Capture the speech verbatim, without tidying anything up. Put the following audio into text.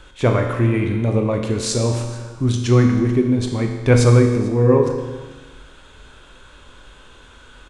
Shall I create another like yourself, whose joint wickedness might desolate the world?